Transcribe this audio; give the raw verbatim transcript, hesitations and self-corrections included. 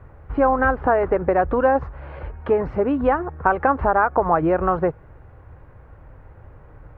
Hacia un alza de temperaturas que en Sevilla alcanzará, como ayer nos decía,